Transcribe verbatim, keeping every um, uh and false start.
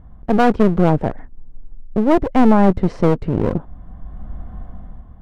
About your brother. What am I to say to you?